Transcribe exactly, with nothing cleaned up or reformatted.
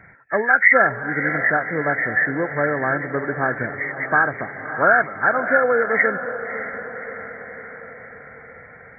Alexa, you can even shout to Alexa. She will play the Lions of Liberty podcast. Spotify, wherever. I don't care where you listen.